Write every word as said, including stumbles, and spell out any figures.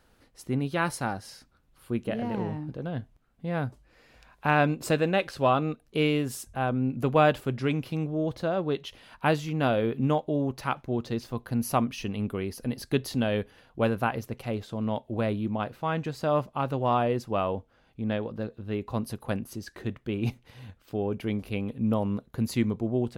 Stiniyasas, if we get yeah. a little, I don't know. Yeah. Um, so the next one is um, the word for drinking water, which, as you know, not all tap water is for consumption in Greece. And it's good to know whether that is the case or not, where you might find yourself. Otherwise, well, you know what the, the consequences could be for drinking non-consumable water.